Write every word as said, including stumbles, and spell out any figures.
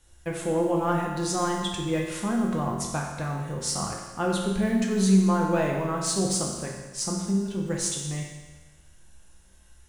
Therefore, when I had designed to be a final glance back down the hillside, I was preparing to resume my way when I saw something, something that arrested me.